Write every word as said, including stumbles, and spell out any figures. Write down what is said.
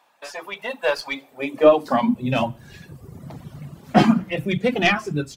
If we did this, we, we'd go from, you know, if we pick an acid that's